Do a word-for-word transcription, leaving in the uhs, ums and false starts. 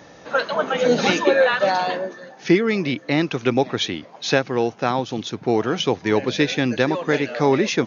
Fearing the end of democracy, several thousand supporters of the opposition Democratic Coalition